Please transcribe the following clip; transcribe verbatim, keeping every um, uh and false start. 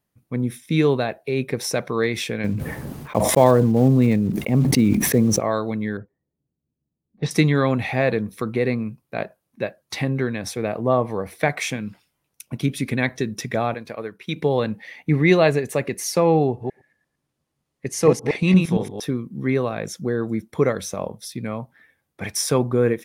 when you feel that ache of separation and how far and lonely and empty things are when you're just in your own head and forgetting that that tenderness or that love or affection that keeps you connected to God and to other people. And you realize that it's like, it's so, it's so painful to realize where we've put ourselves, you know, but it's so good if